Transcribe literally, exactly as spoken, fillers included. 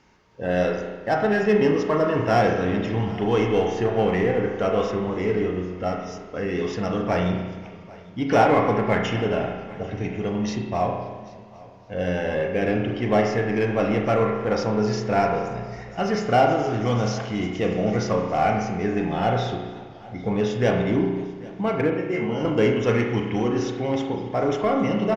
É, é através de emendas parlamentares. A gente juntou aí do Alceu Moreira, o deputado Alceu Moreira e o, deputado, o senador Paim. E, claro, a contrapartida da, da Prefeitura Municipal, é, garanto que vai ser de grande valia para a recuperação das estradas. Né? As estradas, Jonas, que, que é bom ressaltar, nesse mês de março e começo de abril, uma grande demanda aí dos agricultores com, para o escoamento da